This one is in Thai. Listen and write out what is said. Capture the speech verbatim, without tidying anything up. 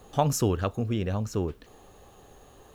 ห้องสูตรครับคุณผู้หญิงในห้องสูตร